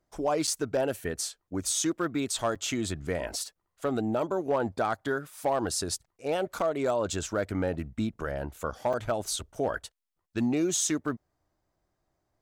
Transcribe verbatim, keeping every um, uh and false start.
twice the benefits with SuperBeets Heart Chews Advanced. From the number one doctor, pharmacist, and cardiologist recommended beet brand for heart health support, the new Super